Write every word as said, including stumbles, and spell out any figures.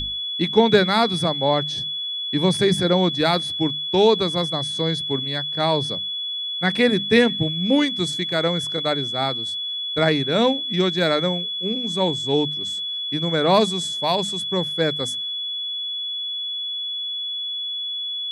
e condenados à morte, e vocês serão odiados por todas as nações por minha causa. Naquele tempo, muitos ficarão escandalizados, trairão e odiarão uns aos outros, e numerosos falsos profetas